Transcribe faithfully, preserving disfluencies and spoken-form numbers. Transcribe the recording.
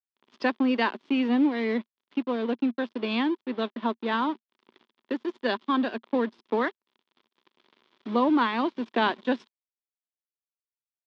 it's definitely that season where people are looking for sedans. We'd love to help you out. This is the Honda Accord Sport. Low miles. It's got just